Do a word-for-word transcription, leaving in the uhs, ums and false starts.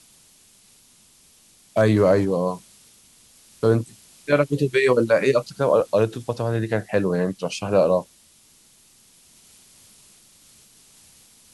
ايوه ايوه اه. طب انت بتقرا كتب ايه، ولا ايه اكتر كتاب قريته الفتره اللي دي كان حلو يعني ترشح لي اقراه؟